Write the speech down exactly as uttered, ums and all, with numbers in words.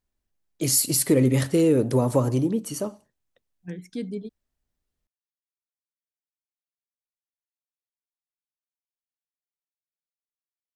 Est-ce, est-ce que la liberté euh, doit avoir des limites, c'est ça? Ouais, ce qui est délicat.